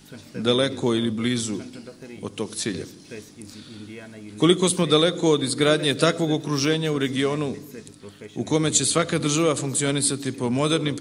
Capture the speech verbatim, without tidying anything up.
daleko ili blizu od tog cilja. Koliko smo daleko od izgradnje takvog okruženja u regionu u kome će svaka država funkcionisati po modernim